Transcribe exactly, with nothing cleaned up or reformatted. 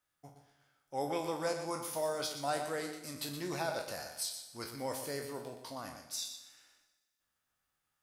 Or will the redwood forest migrate into new habitats with more favorable climates?